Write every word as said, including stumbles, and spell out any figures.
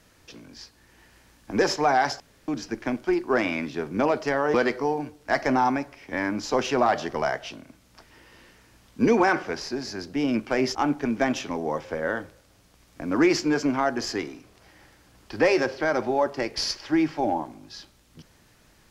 And this last includes the complete range of military, political, economic, and sociological action. New emphasis is being placed on unconventional warfare, and the reason isn't hard to see. Today, the threat of war takes three forms.